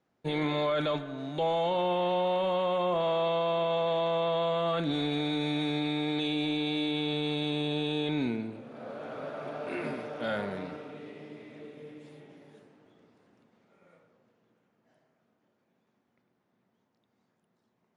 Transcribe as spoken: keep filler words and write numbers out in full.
ولا الضالين آمين.